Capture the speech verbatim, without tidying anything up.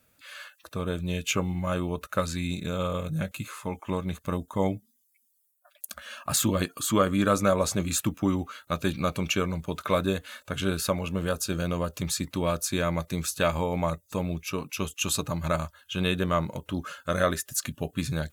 ktoré v niečom majú odkazy nejakých folklórnych prvkov a sú aj, sú aj výrazné a vlastne vystupujú na, tej, na tom čiernom podklade, takže sa môžeme viacej venovať tým situáciám a tým vzťahom a tomu, čo, čo, čo sa tam hrá. Že nejde mám o tú realistický popis nejaký